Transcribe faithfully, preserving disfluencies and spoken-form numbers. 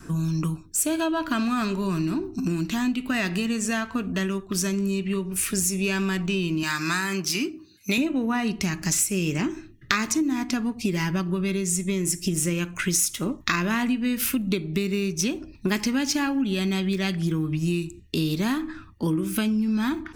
Lundu. Ssekabaka Mwanga ono mu ntandikwa yagerezaako ddala okuzannya ebyobufuzi by'amadiini amangi naye bwe waayita akaseera ate n'atabukira abagoberezi b'enzikiriza ya Kristo abaali beefudde ebbereegye nga tebakyawulira na biragiro bye era oluvannyuma